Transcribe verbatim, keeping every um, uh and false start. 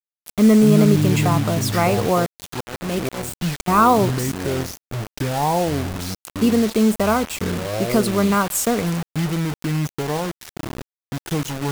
And then the enemy can trap us, right? Or make us doubt. Make us doubt. Even the things that are true, because we're not certain. Even the things that are true, because we're